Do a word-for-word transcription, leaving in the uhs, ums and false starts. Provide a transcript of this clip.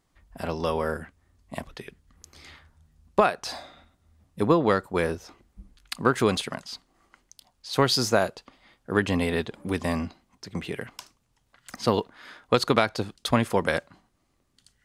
at a lower amplitude. But it will work with virtual instruments, sources that originated within the computer. So let's go back to twenty-four bit.